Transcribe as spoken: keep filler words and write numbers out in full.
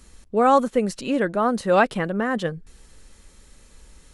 Where all the things to eat are gone to, I can't imagine.